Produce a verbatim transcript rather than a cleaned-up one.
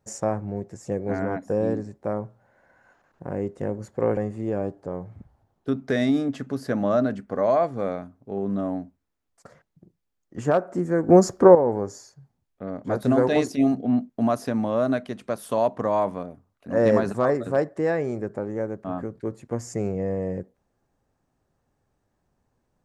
passar muito, assim, algumas Ah, matérias sim. e tal. Aí tem alguns projetos pra enviar e tal. Tu tem, tipo, semana de prova ou não? Já tive algumas provas. Ah, Já mas tu tive não tem, algumas. assim, um- um- uma semana que é, tipo, é só prova, que não tem É, mais vai, aula. vai ter ainda, tá ligado? É porque Ah, eu tô, tipo assim, é,